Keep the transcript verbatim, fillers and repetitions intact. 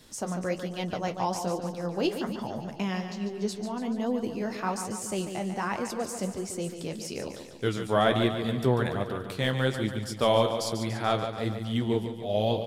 someone breaking in, but like also when you're away from home and you just want to know that your house is safe, and that is what SimpliSafe gives you. There's a variety of indoor and outdoor cameras we've installed, so we have a view of all